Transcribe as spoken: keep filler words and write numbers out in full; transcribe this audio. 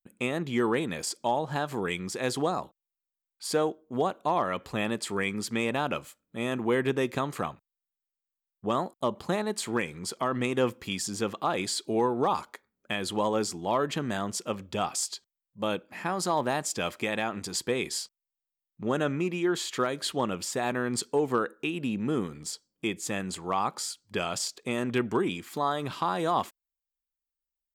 and Uranus all have rings as well. So, what are a planet's rings made out of, and where do they come from? Well, a planet's rings are made of pieces of ice or rock, as well as large amounts of dust. But how's all that stuff get out into space? When a meteor strikes one of Saturn's over eighty moons, it sends rocks, dust, and debris flying high off.